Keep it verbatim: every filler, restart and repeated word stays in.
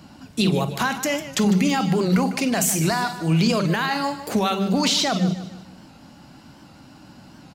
iwapate. Tumia bunduki na silaha ulio nayo kuangusha